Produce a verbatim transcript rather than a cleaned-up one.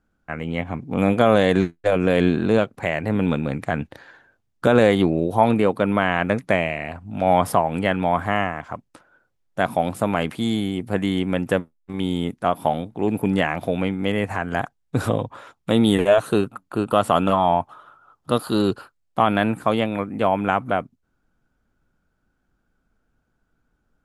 อะไรเงี้ยครับงั้นก็เลยเลือกเลยเลือกแผนให้มันเหมือนเหมือนกันก็เลยอยู่ห้องเดียวกันมาตั้งแต่มสองยันมห้าครับแต่ของสมัยพี่พอดีมันจะมีตอนของรุ่นคุณหยางคงไม่ไม่ได้ทันละไม่มีแล้วคือคือกศนก็คือตอนนั้นเขายังยอมรับแบบ